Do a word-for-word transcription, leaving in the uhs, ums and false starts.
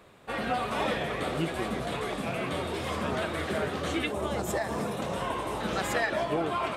Tá sério? Tá sério?